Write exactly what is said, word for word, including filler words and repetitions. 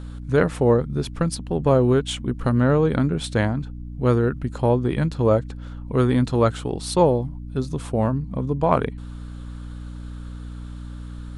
Therefore, this principle by which we primarily understand, whether it be called the intellect or the intellectual soul, is the form of the body.